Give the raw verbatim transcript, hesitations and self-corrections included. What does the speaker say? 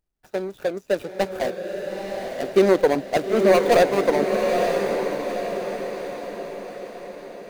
عشان النسخة لسه شفتها ألفين وتمنتاشر ألفين وسبعتاشر ألفين وتمنتاشر